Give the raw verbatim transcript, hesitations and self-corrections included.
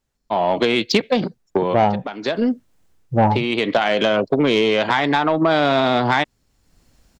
có cái chip ấy của vâng. chất bán dẫn vâng. thì hiện tại là công nghệ hai nano mà hai